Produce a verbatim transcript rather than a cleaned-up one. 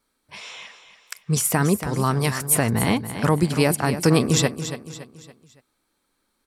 My sami podľa mňa chceme robiť viac, ale to nie je, že